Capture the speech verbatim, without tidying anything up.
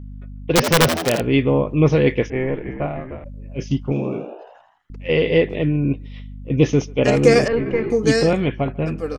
Tres horas perdido, no sabía qué hacer, estaba así como eh, eh, en, en El desesperado. que, el que Y jugué. todavía me Ah, faltan, perdón.